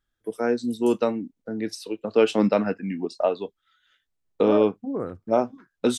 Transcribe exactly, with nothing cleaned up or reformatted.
bereisen, so, dann, dann geht es zurück nach Deutschland und dann halt in die U S A. So. Äh, oh, cool. Ja, also